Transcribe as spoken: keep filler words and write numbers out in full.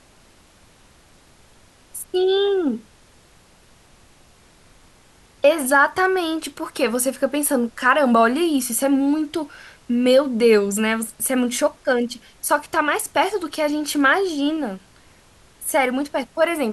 Sim, exatamente, porque você fica pensando, caramba, olha isso, isso é muito, meu Deus, né? Isso é muito chocante. Só que tá mais perto do que a gente imagina. Sério, muito perto. Por exemplo,